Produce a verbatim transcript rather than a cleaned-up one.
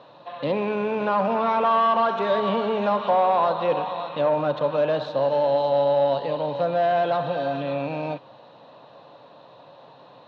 إنه على رجعه لقادر يوم تبلى السرائر فما له من